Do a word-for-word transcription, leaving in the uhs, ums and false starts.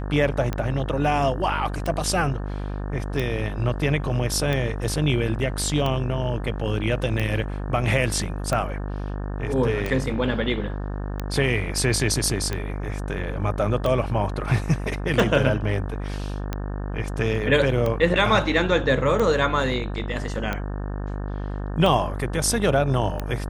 despiertas, estás en otro lado, wow, ¿qué está pasando? Este, no tiene como ese, ese nivel de acción, ¿no?, que podría tener Van Helsing, ¿sabes? Este, uh, Van Helsing, buena película. Sí, sí, sí, sí, sí, sí. Este, matando a todos los monstruos, literalmente. Este, pero, pero, ¿es drama ah, tirando al terror o drama de que te hace llorar? No, que te hace llorar no. Es,